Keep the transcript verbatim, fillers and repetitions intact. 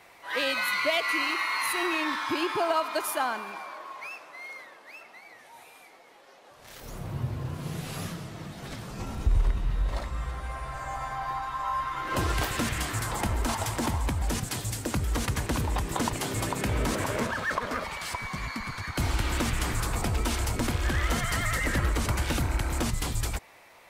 It's Betty singing People of the Sun.